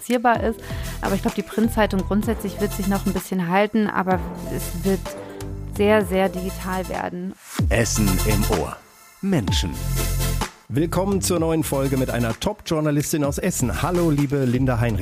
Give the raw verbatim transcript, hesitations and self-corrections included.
reproduzierbar ist. Aber ich glaube, die Printzeitung grundsätzlich wird sich noch ein bisschen halten, aber es wird sehr, sehr digital werden. Essen im Ohr. Menschen. Willkommen zur neuen Folge mit einer Top-Journalistin aus Essen. Hallo, liebe Linda Heinrich.